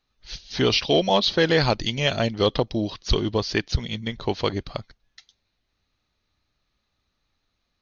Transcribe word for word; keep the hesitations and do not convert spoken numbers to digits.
Für Stromausfälle hat Inge ein Wörterbuch zur Übersetzung in den Koffer gepackt.